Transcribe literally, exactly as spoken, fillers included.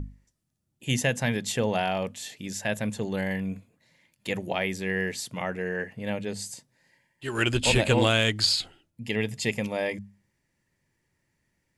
he's had time to chill out. He's had time to learn, get wiser, smarter, you know, just... Get rid of the chicken that, legs. Get rid of the chicken leg.